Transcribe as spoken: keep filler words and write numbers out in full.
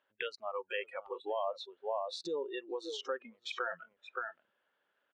does not obey Kepler's laws, still it was a striking experiment.